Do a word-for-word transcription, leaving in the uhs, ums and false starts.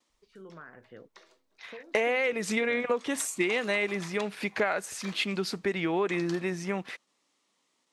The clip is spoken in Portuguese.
estilo Marvel. É, eles iam enlouquecer, né? Eles iam ficar se sentindo superiores, eles iam